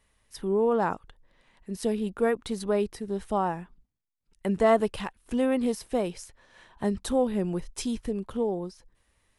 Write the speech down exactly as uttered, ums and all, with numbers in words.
were all out, and so he groped his way to the fire, and there the cat flew in his face and tore him with teeth and claws.